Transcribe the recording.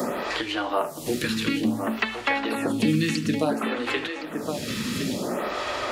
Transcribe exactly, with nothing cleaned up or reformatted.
qui viendra vous perturber. N'hésitez pas à communiquer, n'hésitez pas à communiquer.